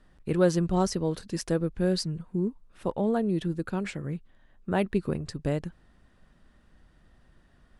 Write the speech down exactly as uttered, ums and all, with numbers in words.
It was impossible to disturb a person who, for all I knew to the contrary, might be going to bed.